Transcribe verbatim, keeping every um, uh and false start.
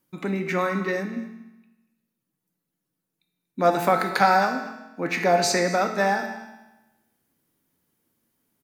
Company joined in. Motherfucker Kyle, what you got to say about that?